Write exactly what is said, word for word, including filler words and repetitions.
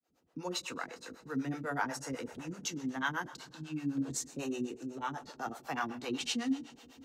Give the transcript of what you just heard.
moisturizer. Remember, I said if you do not use a lot of foundation,